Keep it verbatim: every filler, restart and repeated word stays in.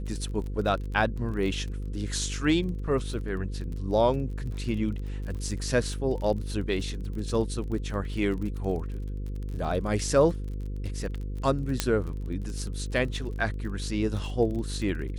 this book without admiration for the extreme perseverance and long continued and successful observation, the results of which are here recorded. And I myself accept unreservedly the substantial accuracy of the whole series.